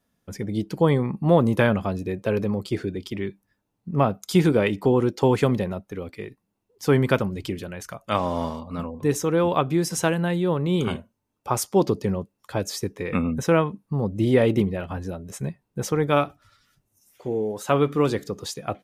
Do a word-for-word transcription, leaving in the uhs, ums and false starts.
ですけど、Gitcoin も似たような感じで誰でも寄付できる。まあ、寄付がイコール投票みたいになってるわけ。そういう見方もできるじゃないですか。ああ、なるほど。で、それをアビュースされないように、はい、パスポートっていうのを開発してて、うん、それはもう ディーアイディー みたいな感じなんですね。で、それが、こう、サブプロジェクトとしてあっ